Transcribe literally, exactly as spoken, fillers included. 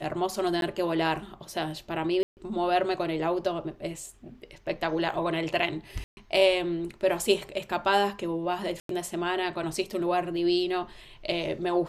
hermoso no tener que volar. O sea, para mí moverme con el auto es espectacular, o con el tren. Eh, pero así, escapadas que vas del fin de semana, conociste un lugar divino, eh, me,